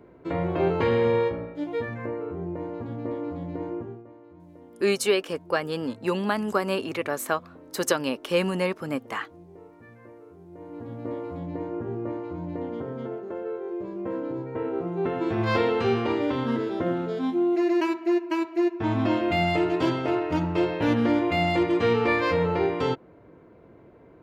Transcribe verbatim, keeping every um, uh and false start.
의주의 객관인 용만관에 이르러서 조정에 계문을 보냈다.